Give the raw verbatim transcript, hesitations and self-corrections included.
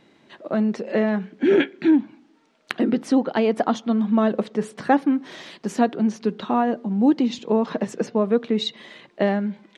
Und äh, in Bezug jetzt erst noch mal auf das Treffen, das hat uns total ermutigt auch. Es, es war wirklich ähm,